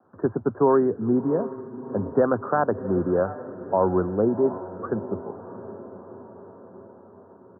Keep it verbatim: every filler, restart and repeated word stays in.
Participatory media and democratic media are related principles.